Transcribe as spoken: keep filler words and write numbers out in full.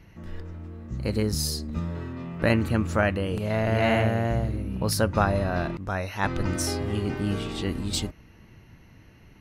It is Bandcamp Friday. Yay! Also by uh by Happens. You you should you should.